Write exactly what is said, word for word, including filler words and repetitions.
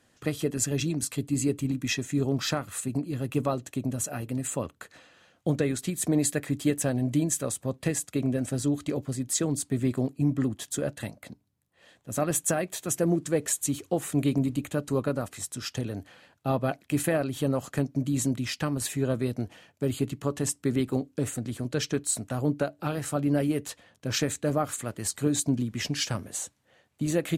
Sprecher des Regimes kritisiert die libysche Führung scharf wegen ihrer Gewalt gegen das eigene Volk. Und der Justizminister quittiert seinen Dienst aus Protest gegen den Versuch, die Oppositionsbewegung im Blut zu ertränken. Das alles zeigt, dass der Mut wächst, sich offen gegen die Diktatur Gaddafis zu stellen. Aber gefährlicher noch könnten diesem die Stammesführer werden, welche die Protestbewegung öffentlich unterstützen. Darunter Aref Ali Nayed, der Chef der Wafla, des größten libyschen Stammes. Dieser